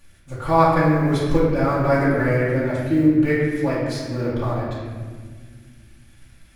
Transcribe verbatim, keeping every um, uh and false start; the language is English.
The coffin was put down by the grave, and a few big flakes lit upon it.